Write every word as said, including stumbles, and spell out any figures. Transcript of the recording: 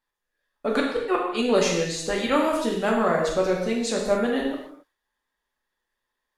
A good thing about English is that you don't have to memorize whether things are feminine